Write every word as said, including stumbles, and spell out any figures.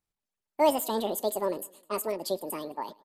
Who is the stranger who speaks of omens? Asked one of the chieftains eyeing the boy.